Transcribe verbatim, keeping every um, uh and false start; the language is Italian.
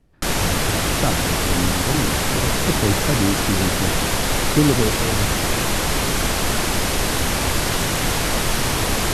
e poi stabilisci quello che